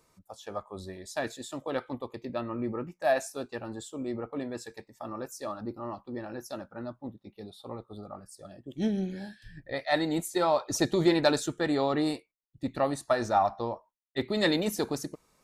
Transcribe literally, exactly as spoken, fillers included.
faceva così. Sai, ci sono quelli appunto che ti danno un libro di testo e ti arrangi sul libro, quelli invece che ti fanno lezione, dicono no, tu vieni a lezione, prendi appunti, ti chiedo solo le cose della lezione. Mm. E all'inizio, se tu vieni dalle superiori, ti trovi spaesato, e quindi all'inizio questi